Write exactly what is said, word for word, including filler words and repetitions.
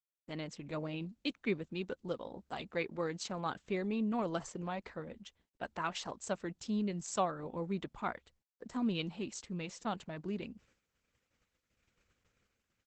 Then answered Gawain, It grieveth me but little. Thy great words shall not fear me, nor lessen my courage. But thou shalt suffer teen and sorrow, or we depart. But tell me in haste who may staunch my bleeding.